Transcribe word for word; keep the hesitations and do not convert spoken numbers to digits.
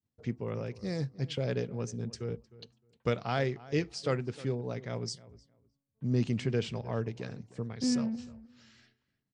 people are like, eh, I tried it and wasn't into it. But I, it started to feel like I was making traditional art again for myself. Mm.